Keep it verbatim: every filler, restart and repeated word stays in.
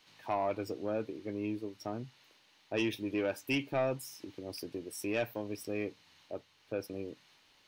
card, as it were, that you're going to use all the time. I usually do S D cards. You can also do the C F, obviously. I personally